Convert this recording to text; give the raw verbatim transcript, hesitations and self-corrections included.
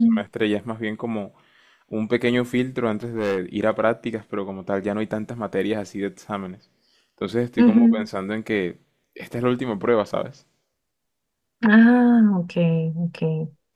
semestre ya es más bien como un pequeño filtro antes de ir a prácticas, pero como tal ya no hay tantas materias así de exámenes. Entonces estoy como Ujú. pensando en que esta es la última prueba, ¿sabes? Ah, ok, ok.